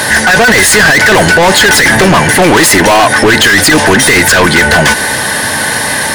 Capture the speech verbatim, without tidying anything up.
艾巴尼斯喺吉隆坡出席東盟峰會時話，會聚焦本地就業同